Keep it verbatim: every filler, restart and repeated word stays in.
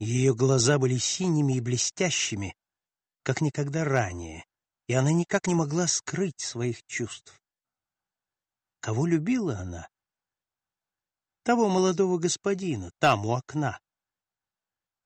Ее глаза были синими и блестящими, как никогда ранее, и она никак не могла скрыть своих чувств. Кого любила она? Того молодого господина, там, у окна.